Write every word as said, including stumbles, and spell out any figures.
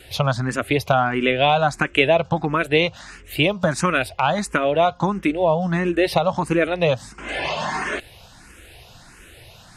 personas en esa fiesta ilegal hasta quedar poco más de cien personas. A esta hora continúa aún el desalojo. Celia Hernández.